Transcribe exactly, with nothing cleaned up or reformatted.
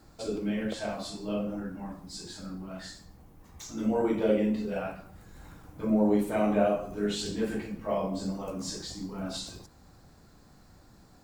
to the mayor's house at eleven hundred North and six hundred West. And the more we dug into that, the more we found out that there's significant problems in eleven sixty West.